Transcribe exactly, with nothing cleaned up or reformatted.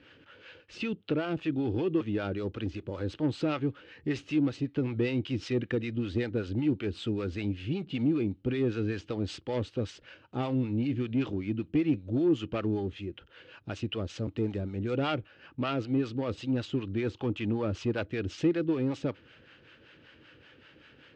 Se o tráfego rodoviário é o principal responsável, estima-se também que cerca de duzentas mil pessoas em vinte mil empresas estão expostas a um nível de ruído perigoso para o ouvido. A situação tende a melhorar, mas mesmo assim a surdez continua a ser a terceira doença